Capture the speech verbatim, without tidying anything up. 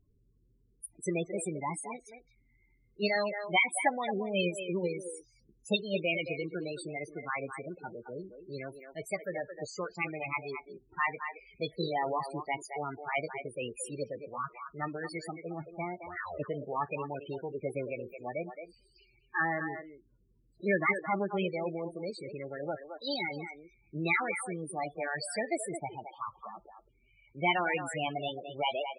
to make this investment, you know, that's someone who is who is taking advantage of information that is provided to them publicly, you know, except for the, the short time when they had the private, make the uh, Wall Street Bets go on private because they exceeded their block numbers or something like that. They couldn't block any more people because they were getting flooded. Um, you know, that's publicly available information if you know where to look. And now it seems like there are services that have popped up that are examining Reddit